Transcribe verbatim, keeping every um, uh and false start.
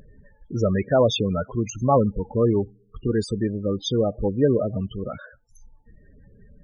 Zamykała się na klucz w małym pokoju, który sobie wywalczyła po wielu awanturach.